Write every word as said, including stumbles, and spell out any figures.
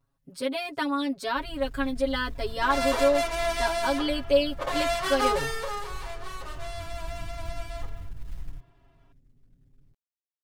जॾहिं तव्हां जारी रखण जे लाइ तयारु हुजो त अगि॒ले ते क्लिक करियो।